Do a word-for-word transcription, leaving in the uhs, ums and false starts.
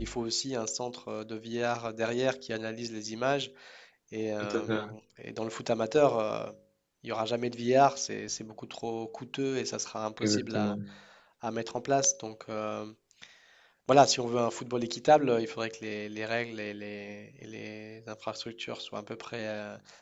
il faut aussi un centre de V R derrière qui analyse les images. Et, Tout à euh, fait. et dans le foot amateur, euh, il n'y aura jamais de V R, c'est c'est beaucoup trop coûteux et ça sera impossible à, Exactement. à mettre en place. Donc euh, voilà, si on veut un football équitable, il faudrait que les, les règles et les, et les infrastructures soient à peu près euh,